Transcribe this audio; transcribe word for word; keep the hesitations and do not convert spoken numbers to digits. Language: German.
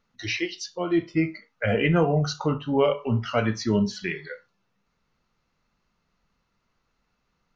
Geschichtspolitik, Erinnerungskultur und Traditionspflege.